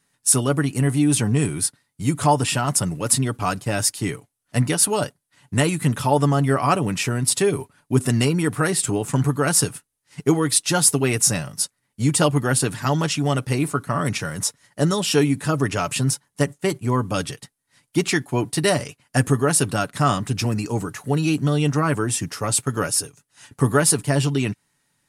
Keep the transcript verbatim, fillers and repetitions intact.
Celebrity interviews or news, you call the shots on what's in your podcast queue. And guess what? Now you can call them on your auto insurance too with the Name Your Price tool from Progressive. It works just the way it sounds. You tell Progressive how much you want to pay for car insurance, and they'll show you coverage options that fit your budget. Get your quote today at Progressive dot com to join the over twenty-eight million drivers who trust Progressive. Progressive Casualty and